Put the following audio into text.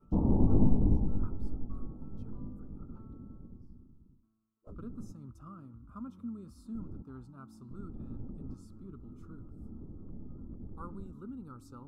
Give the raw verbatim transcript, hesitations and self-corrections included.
But at the same time, how much can we assume that there is an absolute and indisputable truth? Are we limiting ourselves